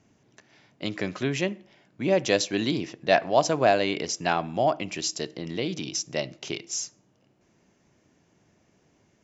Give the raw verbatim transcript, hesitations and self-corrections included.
In conclusion, we are just relieved that Water Valley is now more interested in ladies than kids.